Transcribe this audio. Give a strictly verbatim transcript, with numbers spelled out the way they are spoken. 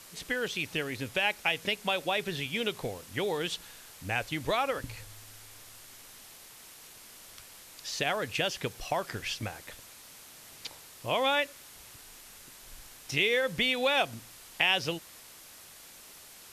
Conspiracy theories. In fact, I think my wife is a unicorn. Yours, Matthew Broderick. Sarah Jessica Parker smack. All right. Dear B. Webb, as a